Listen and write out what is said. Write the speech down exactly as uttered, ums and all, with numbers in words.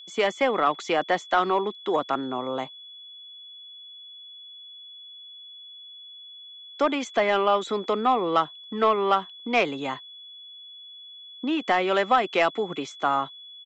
millaisia seurauksia tästä on ollut tuotannolle. Todistajan lausunto nolla nolla neljä. Niitä ei ole vaikea puhdistaa.